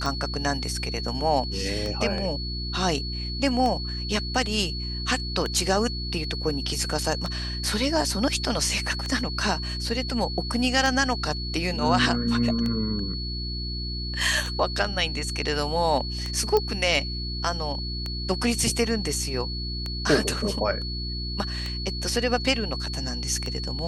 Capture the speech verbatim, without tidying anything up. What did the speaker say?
感覚なんですけれども、えー、でも、はい、はい。でも、やっぱり、はっと違うっていうところに気づかさ、まあ、それがその人の性格なのか、それともお国柄なのかっていうのは、わかんないんですけれども、すごくね、あの、独立してるんですよ。あの、はい、まあ、えっと、それはペルーの方なんですけれども、